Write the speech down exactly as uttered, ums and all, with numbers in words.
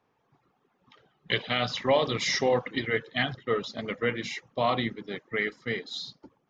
It has rather short erect antlers and a reddish body with a grey face.